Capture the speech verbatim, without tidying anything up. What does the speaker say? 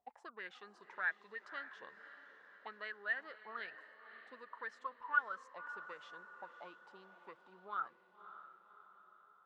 exhibitions attracted attention, and they led at length to the Crystal Palace exhibition of eighteen fifty-one.